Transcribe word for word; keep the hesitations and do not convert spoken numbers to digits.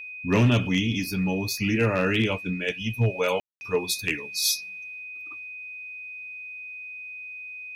Rhonabwy is the most literary of the medieval Welsh prose tales.